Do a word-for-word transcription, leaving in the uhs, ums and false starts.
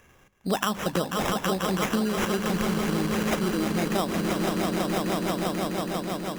We're alpha dope. Alpha dope.